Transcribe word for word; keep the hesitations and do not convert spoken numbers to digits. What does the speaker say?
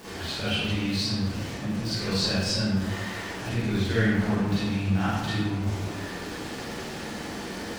specialties and, and skill sets, and I think it was very important to me not to